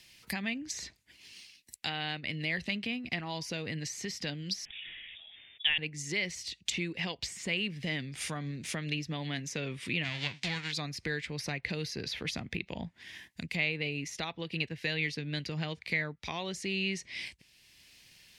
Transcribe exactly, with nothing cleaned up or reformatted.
shortcomings um, in their thinking and also in the systems that exist to help save them from from these moments of, you know, what borders on spiritual psychosis for some people. Okay, they stop looking at the failures of mental health care policies,